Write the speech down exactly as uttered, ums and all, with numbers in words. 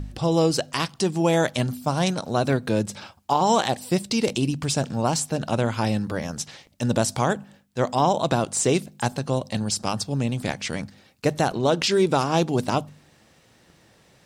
polos, activewear, and fine leather goods, all at fifty to eighty percent less than other high-end brands. And the best part? They're all about safe, ethical, and responsible manufacturing. Get that luxury vibe without...